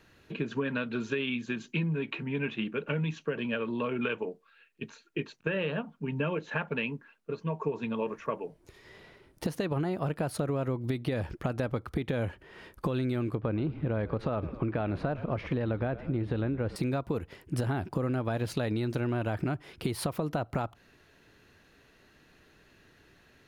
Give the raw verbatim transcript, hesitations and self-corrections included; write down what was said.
Is when a disease is in the community but only spreading at a low level. It's it's there, we know it's happening, but it's not causing a lot of trouble. त्यस्तै भनाइ अर्का सरुवा रोग विज्ञ प्राध्यापक पिटर कोलिङयोनको पनि रहेको छ। उनका अनुसार अस्ट्रेलिया लगायत न्युजिल्यान्ड र सिङ्गापुर जहाँ कोरोना भाइरसलाई नियन्त्रणमा राख्न केही सफलता प्राप्त